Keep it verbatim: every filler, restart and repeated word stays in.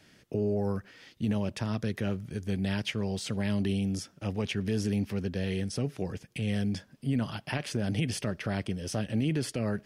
or, you know, a topic of the natural surroundings of what you're visiting for the day and so forth. And, you know, I, actually, I need to start tracking this. I, I need to start